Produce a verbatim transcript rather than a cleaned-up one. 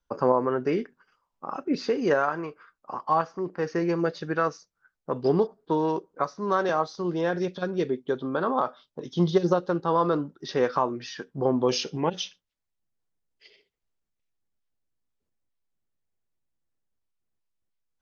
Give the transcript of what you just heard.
tamamını değil. Abi şey ya hani A- Arsenal P S G maçı biraz ya donuktu. Aslında hani Arsenal yener diye falan diye bekliyordum ben ama yani ikinci yarı zaten tamamen şeye kalmış bomboş maç.